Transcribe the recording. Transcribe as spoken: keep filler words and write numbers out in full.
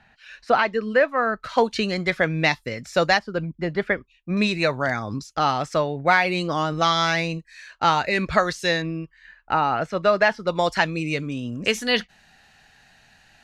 So I deliver coaching in different methods. So that's the, the different media realms. Uh, so writing, online, uh, in person. Uh, so though that's what the multimedia means. Isn't it